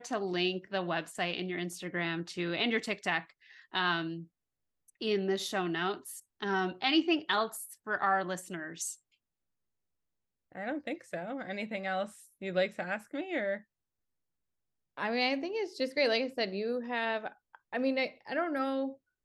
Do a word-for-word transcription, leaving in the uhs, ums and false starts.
to link the website and your Instagram too, and your TikTok um, in the show notes. Um, anything else for our listeners? I don't think so. Anything else you'd like to ask me, or? I mean, I think it's just great. Like I said, you have, I mean, I, I don't know